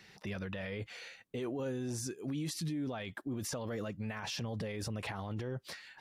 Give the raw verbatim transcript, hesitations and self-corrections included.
the other day. It was, we used to do like, we would celebrate like national days on the calendar.